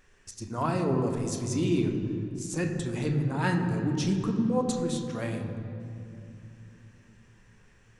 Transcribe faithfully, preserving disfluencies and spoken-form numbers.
His denial of his vizier sent to him an anger which he could not restrain.